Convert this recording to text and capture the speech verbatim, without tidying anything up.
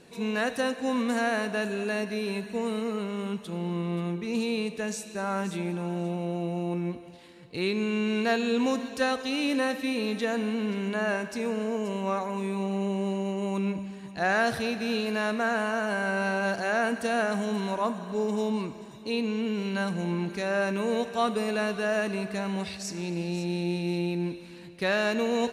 فتنتكم هذا الذي كنتم به تستعجلون إن المتقين في جنات وعيون آخذين ما آتاهم ربهم إنهم كانوا قبل ذلك محسنين كانوا